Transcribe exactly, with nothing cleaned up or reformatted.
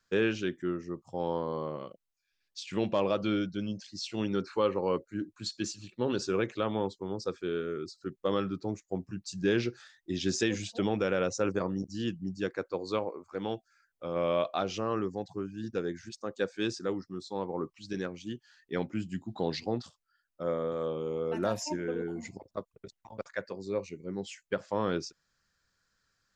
et que je prends. un- Si tu veux, on parlera de, de nutrition une autre fois, genre plus, plus spécifiquement. Mais c'est vrai que là, moi, en ce moment, ça fait, ça fait pas mal de temps que je prends plus petit-déj et j'essaye Ok. justement d'aller à la salle vers midi et de midi à quatorze heures, vraiment euh, à jeun, le ventre vide, avec juste un café. C'est là où je me sens avoir le plus d'énergie. Et en plus, du coup, quand je rentre, euh, Bah, là, t'as c'est, faim pour le coup. je rentre après le sport vers quatorze heures, j'ai vraiment super faim et